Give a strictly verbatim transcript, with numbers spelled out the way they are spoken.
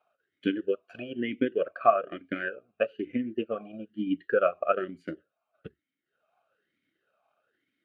Dwi wedi bod tri neu bedwar car ar gael, felly hyn ddigon i ni gyd gyrraedd ar amser.